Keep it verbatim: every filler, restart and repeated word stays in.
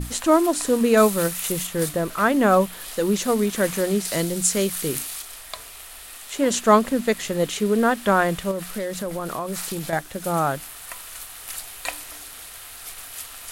The storm will soon be over, she assured them. I know that we shall reach our journey's end in safety. She had a strong conviction that she would not die until her prayers had won Augustine back to God.